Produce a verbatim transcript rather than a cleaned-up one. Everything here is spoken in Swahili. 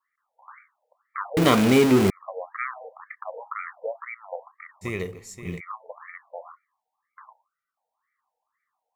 na mnedu ni sile sile